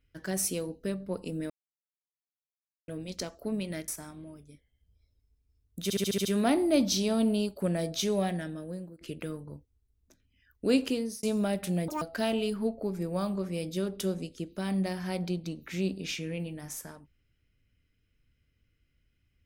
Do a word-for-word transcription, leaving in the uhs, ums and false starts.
na kasi ya upepo ime kilomita kumi na saa moja. Jumanne jioni kuna jua na mawingu kidogo. Wiki nzima tuna jua kali huku viwango vya joto vikipanda hadi digrii ishirini na saba.